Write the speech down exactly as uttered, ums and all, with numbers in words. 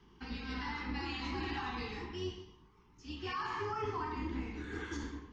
कि क्या क्यों इम्पोर्टेंट है।